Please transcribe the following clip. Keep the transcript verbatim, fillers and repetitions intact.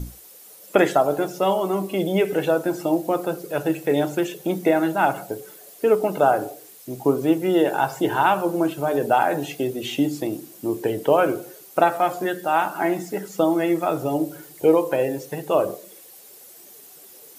prestava atenção ou não queria prestar atenção quanto a essas diferenças internas da África. Pelo contrário, inclusive acirrava algumas rivalidades que existissem no território para facilitar a inserção e a invasão europeia nesse território.